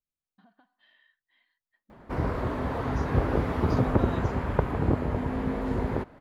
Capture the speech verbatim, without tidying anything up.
まあ、それはもう仕方ないですよね。